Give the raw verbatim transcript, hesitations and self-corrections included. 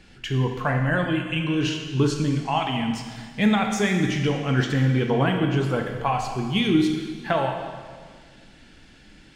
to a primarily English listening audience, and not saying that you don't understand the other languages that I could possibly use. Hell,